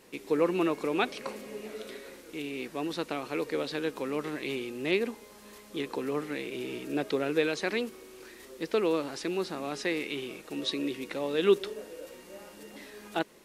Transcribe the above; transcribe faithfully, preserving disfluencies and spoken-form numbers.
eh, color monocromático. Eh, vamos a trabajar lo que va a ser el color eh, negro y el color eh, natural del aserrín. Esto lo hacemos a base eh, como significado de luto.